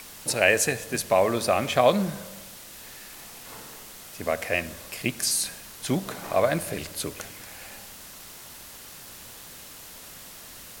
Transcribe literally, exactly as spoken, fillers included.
Reise des Paulus anschauen. Die war kein Kriegszug, aber ein Feldzug.